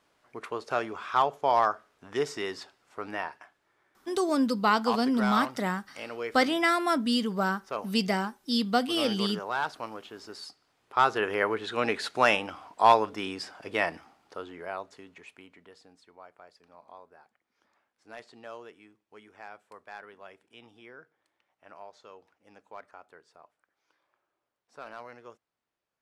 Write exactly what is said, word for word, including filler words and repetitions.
which will tell you how far this is from that. ಒಂದು ಒಂದು ಭಾಗವನ್ನು ಮಾತ್ರ ಪರಿಣಾಮ ಬೀರುವ ವಿಧ ಈ ಬಗೆಯಲ್ಲಿ. The last one, which is this positive here, which is going to explain all of these again. Those are your altitude, your speed, your distance, your Wi-Fi signal, all of that. It's nice to know that you what you have for battery life in here and also in the quadcopter itself. So now we're going to go